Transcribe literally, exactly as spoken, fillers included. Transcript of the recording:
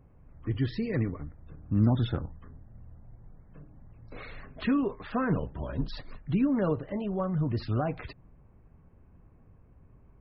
Did you see anyone? Not a soul. Two final points. Do you know of anyone who disliked